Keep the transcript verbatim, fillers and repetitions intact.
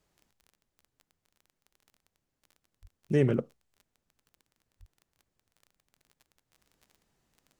Dímelo.